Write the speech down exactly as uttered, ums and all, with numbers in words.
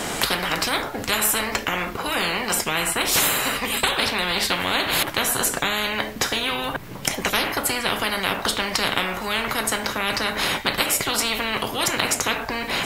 drin hatte. Das sind Ampullen, das weiß ich. Die habe ich nämlich schon mal. Das ist ein Trio, drei präzise aufeinander abgestimmte Ampullenkonzentrate mit exklusiven Rosenextrakten,